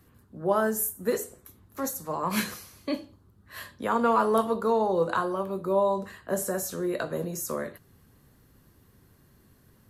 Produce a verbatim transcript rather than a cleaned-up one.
was this, first of all, y'all know I love a gold. I love a gold accessory of any sort.